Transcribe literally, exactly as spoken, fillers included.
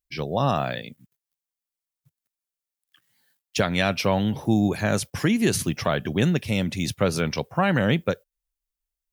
July. Jiang Yazhong, who has previously tried to win the K M T's presidential primary, but